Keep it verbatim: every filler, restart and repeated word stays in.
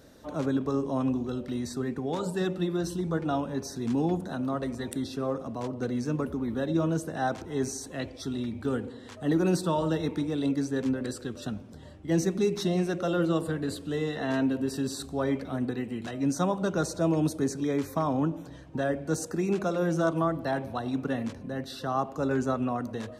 Available on Google Play Store. It was there previously, but now it's removed. I'm not exactly sure about the reason, but to be very honest, the app is actually good. And you can install the A P K, link is there in the description. You can simply change the colors of your display, and this is quite underrated. Like in some of the custom ROMs, basically I found that the screen colors are not that vibrant, that sharp colors are not there.